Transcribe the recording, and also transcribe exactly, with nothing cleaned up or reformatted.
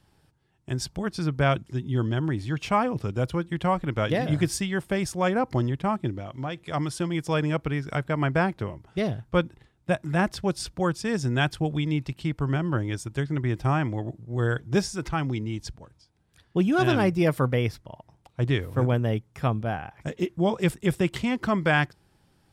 And sports is about the, your memories, your childhood. That's what you're talking about. Yeah. You, you could see your face light up when you're talking about Mike. I'm assuming it's lighting up, but he's, I've got my back to him. Yeah. But that that's what sports is, and that's what we need to keep remembering, is that there's going to be a time where where this is a time we need sports. Well, you have and an idea for baseball. I do. For when they come back. It, well, if if they can't come back